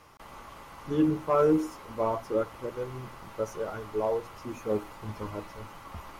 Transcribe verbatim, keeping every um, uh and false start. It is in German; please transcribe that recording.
Jedenfalls war zu erkennen, dass er ein blaues T-Shirt drunter hatte.